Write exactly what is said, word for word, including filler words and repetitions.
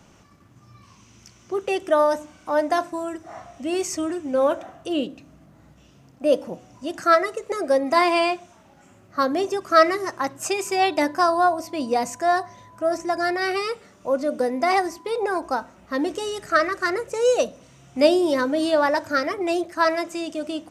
Put a cross on the food we should not eat. देखो ये खाना कितना गंदा है, हमें जो खाना अच्छे से ढका हुआ उस पर यस का क्रॉस लगाना है और जो गंदा है उस पर नो का। हमें क्या ये खाना खाना चाहिए? नहीं, हमें ये वाला खाना नहीं खाना चाहिए क्योंकि